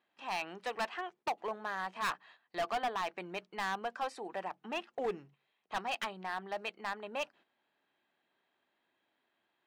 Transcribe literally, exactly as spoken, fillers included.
แข็งจนกระทั่งตกลงมาค่ะแล้วก็ละลายเป็นเม็ดน้ำเมื่อเข้าสู่ระดับเมฆอุ่นทำให้ไอน้ำและเม็ดน้ำในเมฆ